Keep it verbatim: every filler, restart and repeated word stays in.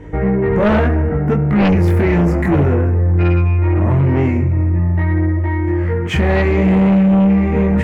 but the breeze feels good on me. Change